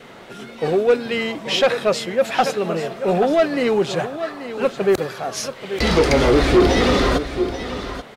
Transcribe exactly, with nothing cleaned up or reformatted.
هو اللي يشخص ويفحص المريض وهو اللي يوجه للطبيب الخاص.